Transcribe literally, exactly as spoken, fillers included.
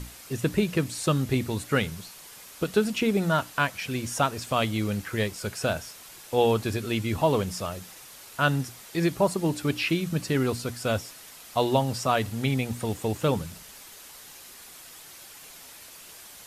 is the peak of some people's dreams. But does achieving that actually satisfy you and create success? Or does it leave you hollow inside? And is it possible to achieve material success alongside meaningful fulfillment?